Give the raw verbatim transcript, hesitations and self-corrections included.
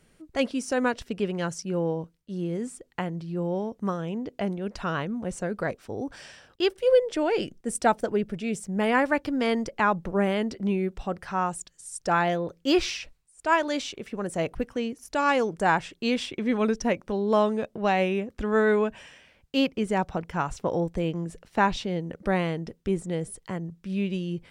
Thank you so much for giving us your ears and your mind and your time. We're so grateful. If you enjoy the stuff that we produce, may I recommend our brand new podcast, Style-ish. Stylish, if you want to say it quickly. Style-ish, if you want to take the long way through. It is our podcast for all things fashion, brand, business, and beauty.